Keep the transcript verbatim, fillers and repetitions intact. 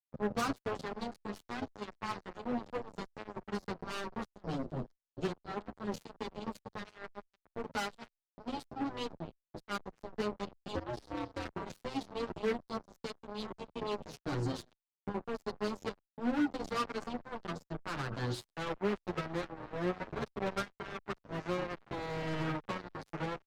Igual especialmente questões de falta de monitorização do percentual do investimento, de acordo com os expedientes variados por baixa, neste momento, está por cinquenta euros por seis mil oitocentos e sete mil e quinhentas casas. Por consequência, muitas obras encontram-se paradas. Augusto da Mega Moeda, questionamento para fazer que o Código Nacional